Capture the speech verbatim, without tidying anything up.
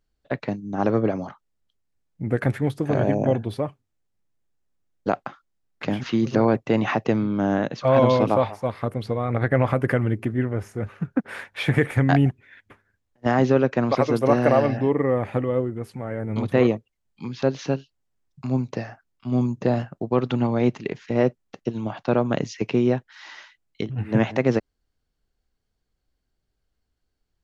كان على باب العمارة. ده كان في مصطفى غريب آه برضه صح؟ لا، كان مش في اللي هو التاني حاتم، آه اسمه حاتم اه اه صح صلاح. صح، حاتم صلاح. انا فاكر انه حد كان من الكبير بس مش فاكر كان آه، مين. انا عايز اقول لك كان حاتم المسلسل ده صلاح كان عامل دور حلو قوي، بسمع يعني انا متابع. متيم، مسلسل ممتع ممتع، وبرضه نوعية الإفيهات المحترمة الذكية اللي محتاجة ذكاء.